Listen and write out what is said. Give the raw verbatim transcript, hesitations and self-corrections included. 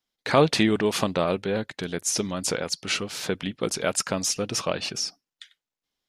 Karl Theodor von Dalberg, der letzte Mainzer Erzbischof, verblieb als Erzkanzler des Reiches.